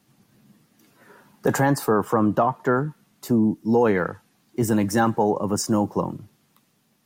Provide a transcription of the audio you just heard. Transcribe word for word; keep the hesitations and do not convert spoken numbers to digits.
The transfer from "doctor" to "lawyer" is an example of a snow clone.